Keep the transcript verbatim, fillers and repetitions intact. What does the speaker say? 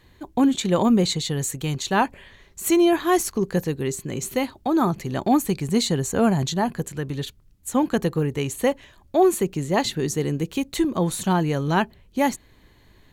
on üç ile on beş yaş arası gençler, Senior High School kategorisine ise on altı ile on sekiz yaş arası öğrenciler katılabilir. Son kategoride ise on sekiz yaş ve üzerindeki tüm Avustralyalılar yaş